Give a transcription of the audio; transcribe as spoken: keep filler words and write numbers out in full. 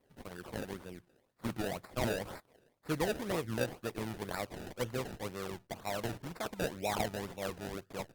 recorders and people like Stumbles. So those who may have missed the ins and outs of this for the, the holidays, can you talk about why those rivalries feel